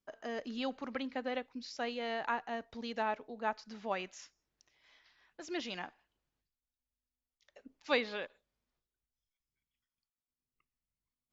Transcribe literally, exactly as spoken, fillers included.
uh, e eu, por brincadeira, comecei a, a, a apelidar o gato de Void. Mas imagina, pois